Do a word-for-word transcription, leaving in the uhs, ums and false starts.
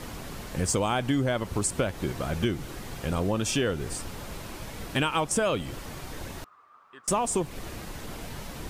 And so I do have a perspective. I do. And I want to share this. And I'll tell you, it's also